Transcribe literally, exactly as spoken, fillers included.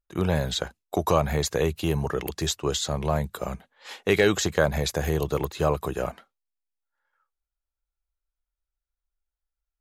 Yleensä kukaan heistä ei kiemurellut istuessaan lainkaan, eikä yksikään heistä heilutellut jalkojaan.